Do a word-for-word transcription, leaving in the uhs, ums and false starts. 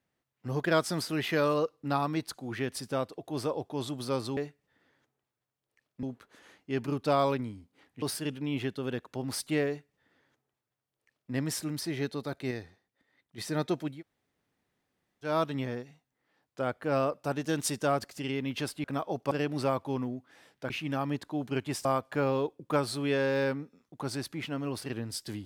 Mnohokrát jsem slyšel námitku, že citát oko za oko, zub za zub je brutální, milosrdný, že to vede k pomstě. Nemyslím si, že to tak je. Když se na to podívám řádně, tak tady ten citát, který je nejčastěji na oparému zákonu, tak námitkou proti tak ukazuje, ukazuje spíš na milosrdenství.